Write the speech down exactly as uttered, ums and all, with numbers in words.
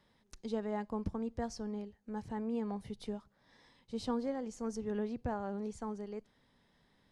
J'avais un compromis personnel, ma famille et mon futur. J'ai changé la licence de biologie par une licence de lettres.